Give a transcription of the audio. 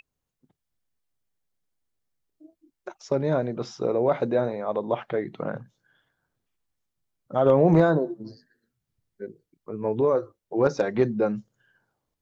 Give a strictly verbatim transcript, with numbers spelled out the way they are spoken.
أحسن يعني، بس لو واحد يعني على الله حكايته يعني. على العموم يعني الموضوع واسع جدا،